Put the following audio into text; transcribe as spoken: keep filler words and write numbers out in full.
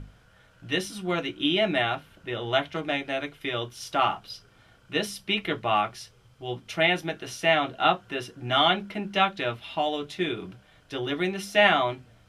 This is where the E M F, the electromagnetic field, stops. This speaker box will transmit the sound up this non-conductive hollow tube, delivering the sound